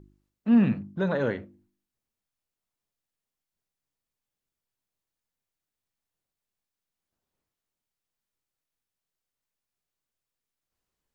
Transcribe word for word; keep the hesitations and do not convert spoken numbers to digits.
อืมเรื่องอะไรเอ่ย